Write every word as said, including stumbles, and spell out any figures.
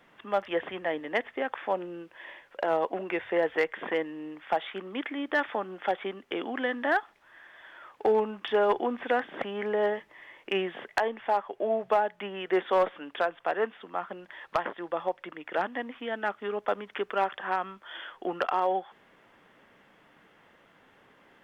Wir sind ein Netzwerk von äh, ungefähr sechzehn verschiedenen Mitgliedern von verschiedenen E U-Ländern. Und äh, unser Ziel ist einfach über die Ressourcen transparent zu machen, was überhaupt die Migranten hier nach Europa mitgebracht haben und auch